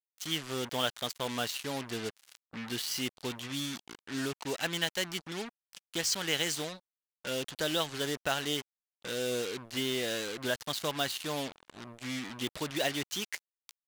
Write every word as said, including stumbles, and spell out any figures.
active dans la transformation de, de ces produits locaux. Aminata, dites-nous, quelles sont les raisons? Euh, tout à l'heure, vous avez parlé euh, des, euh, de la transformation du, des produits halieutiques.